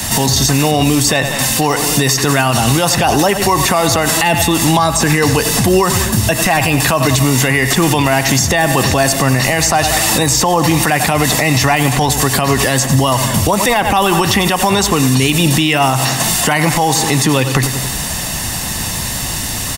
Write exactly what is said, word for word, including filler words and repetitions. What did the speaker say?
It's just a normal moveset for this Duraludon. We also got Life Orb Charizard, an absolute monster here with four attacking coverage moves right here. Two of them are actually Stab with Blast Burn and Air Slash, and then Solar Beam for that coverage and Dragon Pulse for coverage as well. One thing I probably would change up on this would maybe be uh, Dragon Pulse into like